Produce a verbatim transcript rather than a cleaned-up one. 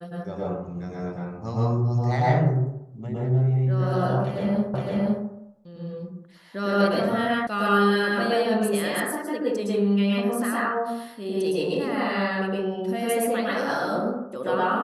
gần gần gần hơn hơn tháng mới mới mới Rồi ok tập trung tập ok. trung. Ừ. Rồi vậy ha, còn à, bây giờ mình sẽ sắp xếp lịch trình ngày hôm sau. Thì chị nghĩ là mình thuê xe máy ở chỗ đó